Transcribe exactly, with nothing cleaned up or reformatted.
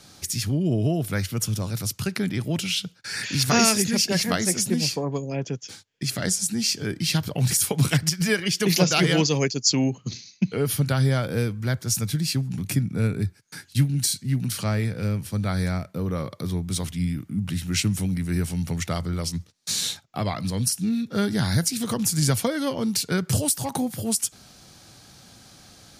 Ich, ho, ho, ho, vielleicht wird es heute auch etwas prickelnd, erotisch. Ich weiß Ach, es ich nicht. Ich weiß es nicht. Vorbereitet. Ich weiß es nicht. Ich habe auch nichts vorbereitet in der Richtung. Ich lasse die Hose heute zu. Äh, von daher äh, bleibt das natürlich Jugend, kind, äh, Jugend, jugendfrei. Äh, von daher, oder also bis auf die üblichen Beschimpfungen, die wir hier vom, vom Stapel lassen. Aber ansonsten, äh, ja, herzlich willkommen zu dieser Folge und äh, Prost Rocco, Prost